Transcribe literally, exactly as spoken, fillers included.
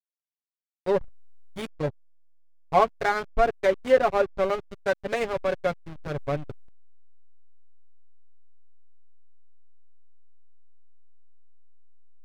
हम ट्रांसफर कइए रहल छलहुँ तखने हमर कंप्यूटर बंद